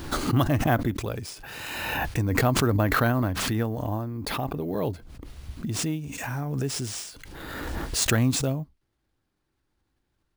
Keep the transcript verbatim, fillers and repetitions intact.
my happy place. In the comfort of my crown, I feel on top of the world. You see how this is strange, though?